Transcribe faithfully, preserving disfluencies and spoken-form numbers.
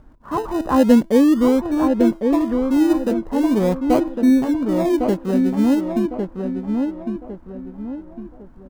How had I been able to I've been able to the tender affection and gracious resignation, resignation, resignation, resignation.